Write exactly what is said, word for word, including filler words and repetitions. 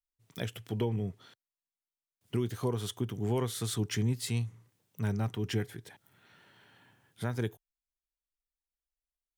нещо подобно. Другите хора, с които говоря, са съученици на едната от жертвите. Знаете ли,